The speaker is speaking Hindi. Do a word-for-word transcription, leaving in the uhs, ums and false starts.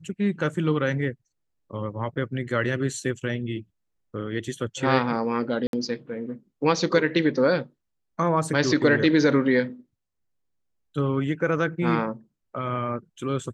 चूंकि काफी लोग रहेंगे और वहाँ पे अपनी गाड़ियां भी सेफ रहेंगी, तो ये चीज़ तो अच्छी हाँ रहेगी। हाँ, वहाँ गाड़ियों में सेफ रहेंगे। वहाँ सिक्योरिटी भी तो है। हाँ, वहाँ भाई सिक्योरिटी भी है। सिक्योरिटी भी जरूरी है। तो ये कर रहा था कि हाँ। आ, चलो सब